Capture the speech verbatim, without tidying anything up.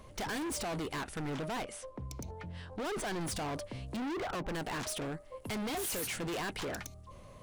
to uninstall the app from your device. Once uninstalled, you need to open up App Store and then search for the app here.